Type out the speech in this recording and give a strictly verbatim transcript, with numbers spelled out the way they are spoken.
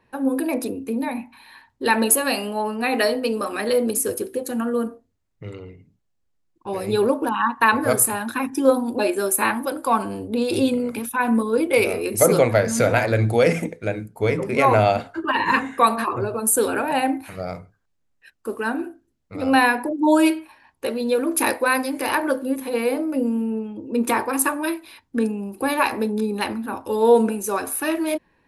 Tao muốn cái này chỉnh tính này là mình sẽ phải ngồi ngay đấy, mình mở máy lên mình sửa trực tiếp cho nó luôn. Ừ. Ồ, Đấy, nhiều lúc là tám giờ vâng, sáng khai trương, bảy giờ sáng vẫn còn đi in cái file mới vâng, để vẫn sửa. còn phải sửa lại lần cuối lần cuối thứ Đúng N. rồi, tức là còn thảo là còn sửa đó em, Vâng, cực lắm. Nhưng vâng, mà cũng vui, tại vì nhiều lúc trải qua những cái áp lực như thế, mình mình trải qua xong ấy, mình quay lại mình nhìn lại mình bảo ồ mình giỏi phết đấy.